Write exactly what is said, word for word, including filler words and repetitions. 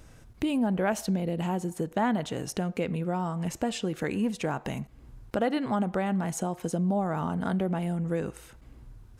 Being underestimated has its advantages, don't get me wrong, especially for eavesdropping, but I didn't want to brand myself as a moron under my own roof.